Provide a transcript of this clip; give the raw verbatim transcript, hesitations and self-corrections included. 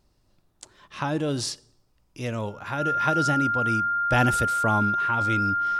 How does, you know, how do, how does anybody benefit from having